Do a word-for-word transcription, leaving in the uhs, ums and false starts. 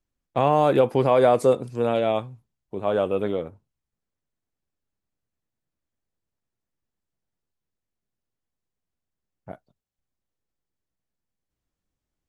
啊，有葡萄牙真葡萄牙葡萄牙的那个海